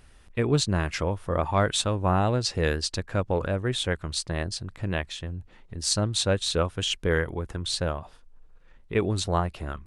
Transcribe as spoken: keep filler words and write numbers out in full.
It was natural for a heart so vile as his to couple every circumstance and connection in some such selfish spirit with himself. It was like him.